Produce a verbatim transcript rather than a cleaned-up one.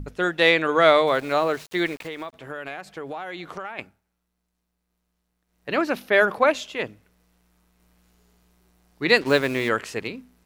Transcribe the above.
The third day in a row, another student came up to her and asked her, "Why are you crying?" And it was a fair question. We didn't live in New York City.